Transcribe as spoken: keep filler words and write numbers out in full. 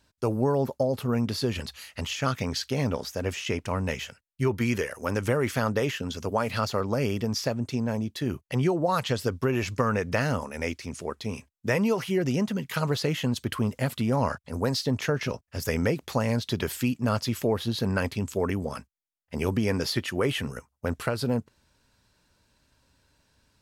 the world-altering decisions and shocking scandals that have shaped our nation. You'll be there when the very foundations of the White House are laid in seventeen ninety-two, and you'll watch as the British burn it down in eighteen fourteen. Then you'll hear the intimate conversations between F D R and Winston Churchill as they make plans to defeat Nazi forces in nineteen forty-one. And you'll be in the Situation Room when President